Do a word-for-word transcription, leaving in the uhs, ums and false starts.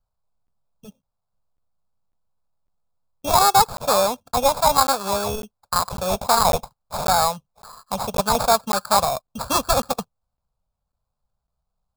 Yeah, that's true. I guess I haven't really actually tried, so I should give myself more credit.